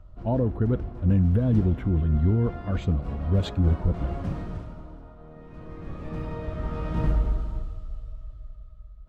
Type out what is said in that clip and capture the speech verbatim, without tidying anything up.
AutoCribbit, an invaluable tool in your arsenal of rescue equipment.